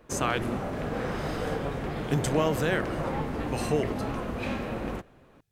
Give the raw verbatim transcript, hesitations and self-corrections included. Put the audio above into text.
Side and dwell there. Behold,